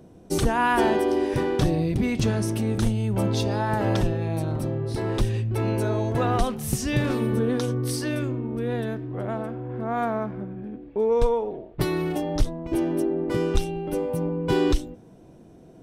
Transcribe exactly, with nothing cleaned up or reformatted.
Baby, just give me one chance. No, I'll do it, do it right. Oh.